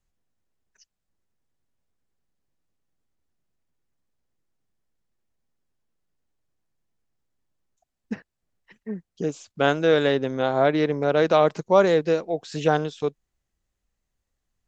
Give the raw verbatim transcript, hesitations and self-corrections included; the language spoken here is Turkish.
Kes. Ben de öyleydim ya. Her yerim yaraydı. Artık var ya evde oksijenli su.